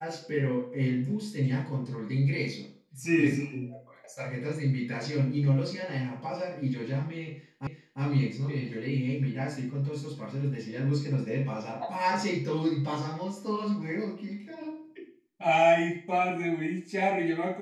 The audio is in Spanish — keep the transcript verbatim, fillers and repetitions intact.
pero el bus tenía control de ingreso. Sí, Entonces, sí. con las tarjetas de invitación y no los iban a dejar pasar y yo llamé a, a mi ex, ¿no? Y yo le dije, hey, mira, estoy con todos estos parceros, decirle al bus que nos debe pasar, parce, y todo, y pasamos todos, weón, qué caro. Ay, parce, muy charro. Yo me acuerdo